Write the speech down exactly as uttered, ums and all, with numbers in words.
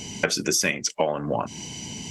Lives of the Saints all in one.